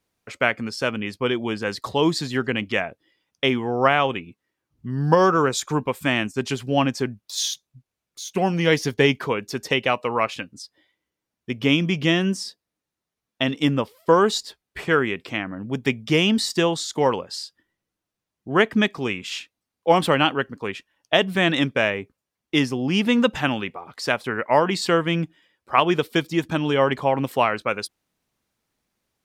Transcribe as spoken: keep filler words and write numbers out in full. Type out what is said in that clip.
back in the seventies, but it was as close as you're going to get. A rowdy, murderous group of fans that just wanted to st- storm the ice if they could to take out the Russians. The game begins, and in the first period, Cameron, with the game still scoreless, Rick McLeish, or I'm sorry, not Rick McLeish, Ed Van Impe is leaving the penalty box after already serving probably the fiftieth penalty already called on the Flyers by this.